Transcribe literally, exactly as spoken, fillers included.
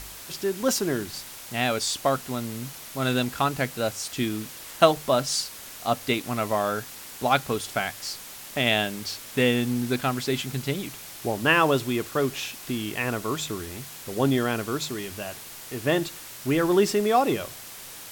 interested listeners. Yeah, it was sparked when one of them contacted us to help us update one of our blog post facts. And then the conversation continued. Well, now as we approach the anniversary, the one-year anniversary of that event, we are releasing the audio.